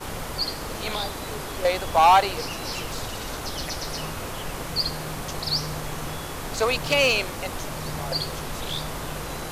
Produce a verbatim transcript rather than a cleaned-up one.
He might away the bodies. So he came and